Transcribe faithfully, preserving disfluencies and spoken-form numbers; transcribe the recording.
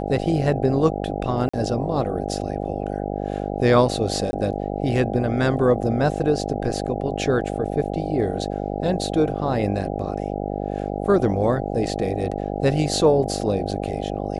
that he had been looked upon as a moderate slaveholder. They also said that he had been a member of the Methodist Episcopal Church for fifty years and stood high in that body. Furthermore, they stated that he sold slaves occasionally.